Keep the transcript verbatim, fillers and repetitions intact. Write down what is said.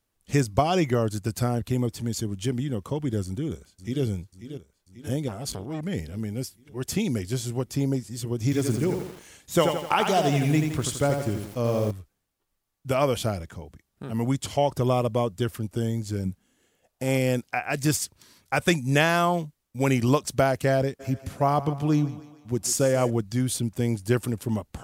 his bodyguards at the time came up to me and said, well, Jimmy, you know, Kobe doesn't do this. He doesn't, he doesn't hang out. I said, what do you mean? I mean, this, we're teammates. This is what teammates, he said, what he doesn't do it. So I got a unique perspective of the other side of Kobe. I mean, we talked a lot about different things, and and I just I think now when he looks back at it, he probably would say I would do some things different from a